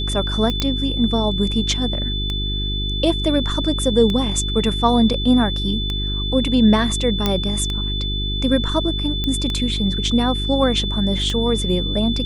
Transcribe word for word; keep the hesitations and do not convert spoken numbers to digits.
are collectively involved with each other. If the republics of the West were to fall into anarchy or to be mastered by a despot, the republican institutions which now flourish upon the shores of the Atlantic